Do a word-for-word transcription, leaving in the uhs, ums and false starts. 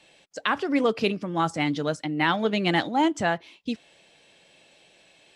So after relocating from Los Angeles and now living in Atlanta, he